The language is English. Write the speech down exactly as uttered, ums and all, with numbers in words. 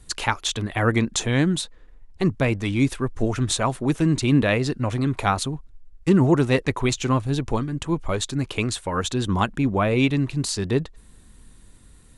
couched in arrogant terms, and bade the youth report himself within ten days at Nottingham Castle, in order that the question of his appointment to a post in the King's Foresters might be weighed and considered.